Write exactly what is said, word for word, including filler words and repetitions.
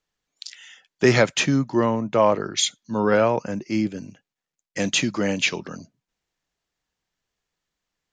They have two grown daughters, Mirelle and Aven, and two grandchildren.